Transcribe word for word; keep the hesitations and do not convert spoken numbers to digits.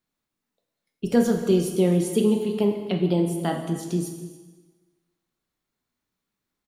Because of this, there is significant evidence that this disease